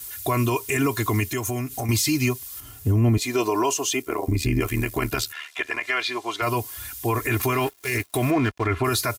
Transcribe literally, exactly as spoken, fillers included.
cuando él lo que cometió fue un homicidio, un homicidio doloso, sí, pero homicidio a fin de cuentas, que tenía que haber sido juzgado por el fuero eh, común, por el fuero esta-